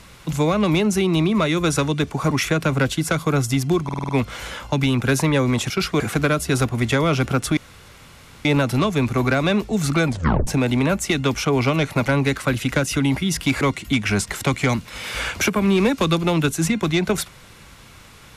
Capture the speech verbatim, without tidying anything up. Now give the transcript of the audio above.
Odwołano między innymi majowe zawody Pucharu Świata w Racicach oraz Duisburgu. Obie imprezy miały mieć przyszłe. Federacja zapowiedziała, że pracuje nad nowym programem uwzględniającym eliminację do przełożonych na rangę kwalifikacji olimpijskich rok Igrzysk w Tokio. Przypomnijmy, podobną decyzję podjęto w